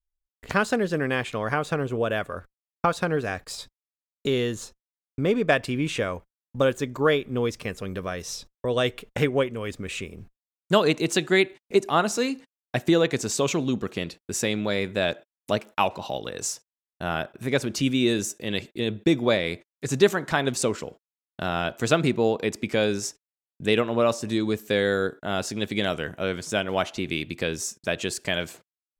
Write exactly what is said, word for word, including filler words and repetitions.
House Hunters International or House Hunters whatever, House Hunters X is maybe a bad T V show, but it's a great noise canceling device, or like a white noise machine. No, it, it's a great, it honestly, I feel like it's a social lubricant the same way that like alcohol is. Uh, I think that's what T V is in a, in a big way. It's a different kind of social. Uh, for some people, it's because they don't know what else to do with their uh, significant other other than to watch T V, because that just kind of